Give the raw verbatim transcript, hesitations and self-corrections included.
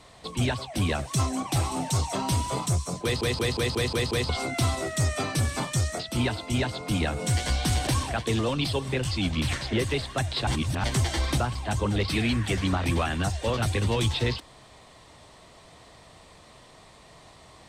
Spia, spia. Questo, questo, questo, questo, questo. Spia, spia, spia. Capelloni sovversivi, siete spacciati. Basta con le siringhe di marijuana, ora per voi c'è